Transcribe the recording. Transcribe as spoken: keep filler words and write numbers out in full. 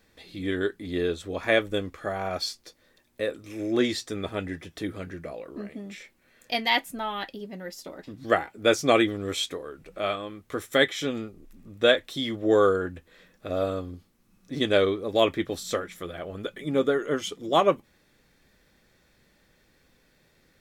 Here is, we'll have them priced at least in the one hundred to two hundred dollars range. Mm-hmm. And that's not even restored. Right. That's not even restored. Um, perfection, that key word, um, you know, a lot of people search for that one. You know, there, there's a lot of